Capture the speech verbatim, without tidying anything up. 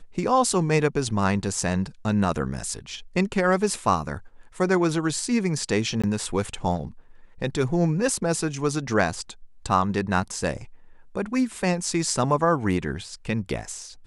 He also made up his mind to send another message, in care of his father, for there was a receiving station in the Swift home, and to whom this message was addressed, Tom did not say, but we fancy some of our readers can guess.